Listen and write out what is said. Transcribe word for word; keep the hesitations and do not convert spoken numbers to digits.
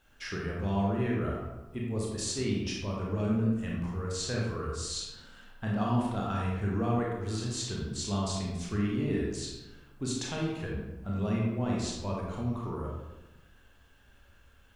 Triavar era. It was besieged by the Roman Emperor Severus, and after a heroic resistance lasting three years, was taken and laid waste by the conqueror.